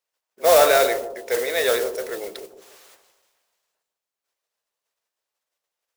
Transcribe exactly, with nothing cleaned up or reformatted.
No, dale, dale, termina y ahorita te pregunto.